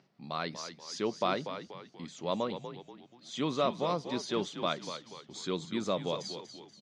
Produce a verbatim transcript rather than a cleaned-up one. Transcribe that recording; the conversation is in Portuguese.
mas seu pai e sua mãe. Se os avós de seus pais, os seus bisavós,